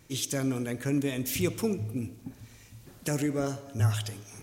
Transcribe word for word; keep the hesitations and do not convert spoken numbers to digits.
ich dann, und dann können wir in vier Punkten darüber nachdenken.